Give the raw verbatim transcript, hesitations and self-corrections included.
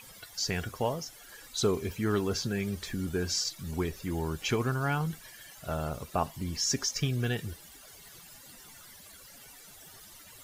Santa Claus. So if you're listening to this with your children around, uh, about the sixteen minute